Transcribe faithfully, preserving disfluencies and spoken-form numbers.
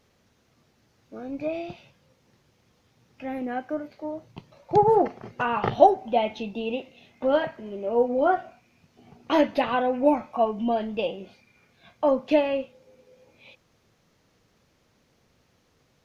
Monday. Can I not go to school? Woo! I hope that you did it, but you know what? I gotta work on Mondays. Okay?